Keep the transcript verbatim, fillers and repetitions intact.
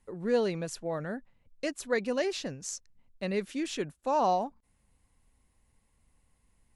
Really, Miss Warner, it's regulations. And if you should fall,